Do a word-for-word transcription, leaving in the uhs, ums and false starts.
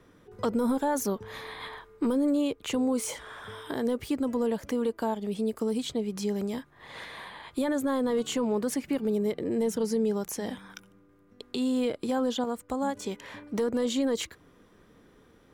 Одного разу мені чомусь необхідно було лягти в лікарню, в гінекологічне відділення. Я не знаю навіть чому, до сих пір мені не, не зрозуміло це. І я лежала в палаті, де одна жіночка